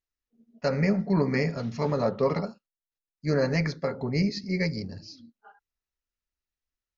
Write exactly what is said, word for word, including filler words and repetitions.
També un colomer en forma de torre i un annex per conills i gallines.